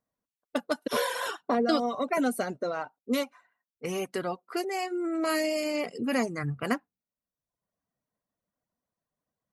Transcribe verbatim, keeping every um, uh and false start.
あでもの、岡野さんとはね、えっと、ろくねんまえぐらいなのかな。